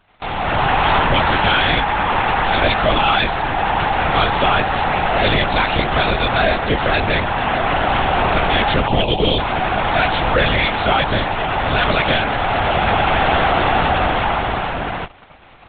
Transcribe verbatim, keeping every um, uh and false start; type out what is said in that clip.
Once again, synchronized. Both sides really attacking better than they're defending. The future probable. That's really exciting. Level again.